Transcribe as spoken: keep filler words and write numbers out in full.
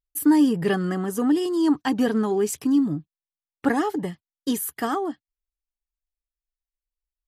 С наигранным изумлением обернулась к нему. «Правда? Искала?»